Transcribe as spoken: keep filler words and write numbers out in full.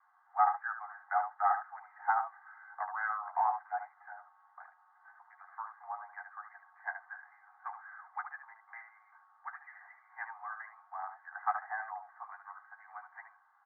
last year about his bounce backs when you have a rare off night. Uh, but this will be the first one, I guess, where he gets a chance this season. So what did maybe what did you see him learning last year? How to handle some adversity when things